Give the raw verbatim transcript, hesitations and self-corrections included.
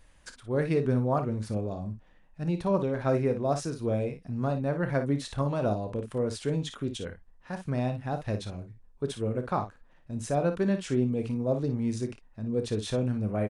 where he had been wandering so long, and he told her how he had lost his way and might never have reached home at all but for a strange creature, half man, half hedgehog, which rode a cock, and sat up in a tree making lovely music, and which had shown him the right